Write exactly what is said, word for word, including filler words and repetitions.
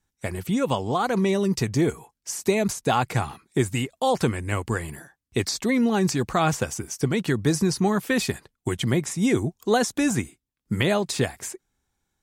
And if you have a lot of mailing to do, Stamps dot com is the ultimate no-brainer. It streamlines your processes to make your business more efficient, which makes you less busy. Mail checks,